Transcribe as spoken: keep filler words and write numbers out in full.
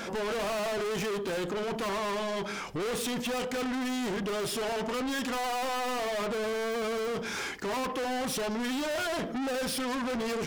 pour aller, j'étais content, aussi fier que lui de son premier grade. Quand on s'ennuyait, les souvenirs